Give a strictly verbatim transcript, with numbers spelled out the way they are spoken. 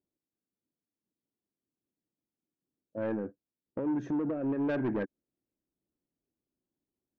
Aynen. Onun dışında da annemler de geldi.